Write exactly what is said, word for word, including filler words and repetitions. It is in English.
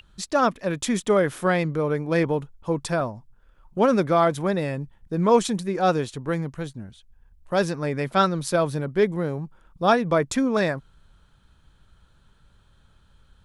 He stopped at a two-story frame building labeled Hotel. One of the guards went in, then motioned to the others to bring the prisoners. Presently, they found themselves in a big room, lighted by two lamps